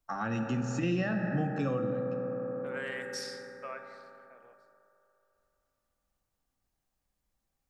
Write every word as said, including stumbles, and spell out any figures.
عن الجنسية ممكن أقول لك. ريت طيب خلاص.